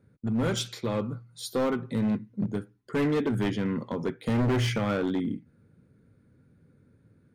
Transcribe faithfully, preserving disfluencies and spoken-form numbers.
The merged club started in the Premier Division of the Cambridgeshire League.